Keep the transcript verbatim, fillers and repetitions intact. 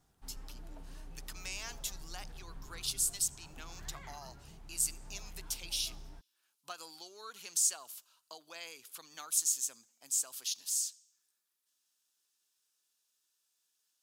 The command to let your graciousness be known to all is an invitation by the Lord himself away from narcissism and selfishness.